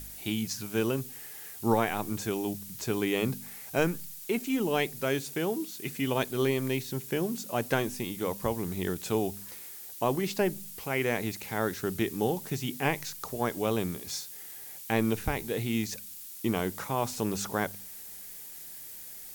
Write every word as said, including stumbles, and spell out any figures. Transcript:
he's the villain right up until till the end. Um, if you like those films, if you like the Liam Neeson films, I don't think you got a problem here at all. I wish they played out his character a bit more, because he acts quite well in this. And the fact that he's, you know, cast on the scrap